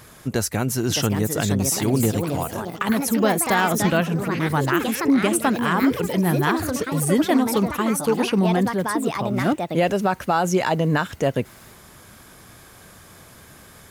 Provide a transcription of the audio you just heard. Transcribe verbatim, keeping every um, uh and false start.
Und das Ganze ist das schon Ganze jetzt eine Mission der Rekorde. Anne Zuber ist da aus dem Deutschlandfunk Nova Nachrichten. Gestern Abend und in der Nacht sind ja noch so ein paar historische Momente dazugekommen. Ne? Ja, das war quasi eine Nacht der Rekorde.